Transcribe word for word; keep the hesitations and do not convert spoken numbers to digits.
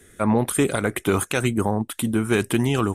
a montré à l'acteur Cary Grant qui devait tenir le